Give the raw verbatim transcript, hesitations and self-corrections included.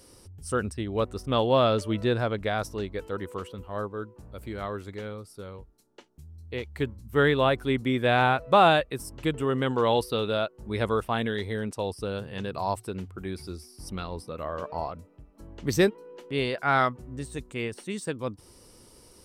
certainty what the smell was. We did have a gas leak at thirty-first and Harvard a few hours ago, so it could very likely be that. But it's good to remember also that we have a refinery here in Tulsa, and it often produces smells that are odd. Vicente, eh, uh, dice que sí se